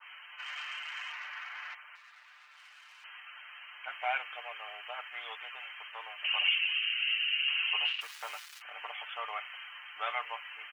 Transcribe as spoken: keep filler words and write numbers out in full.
انت عارف طبعا دهب دي وجهتي المفضلة. انا بروح في نص السنة، يعني بروح في شهر واحد بقالي أربع سنين.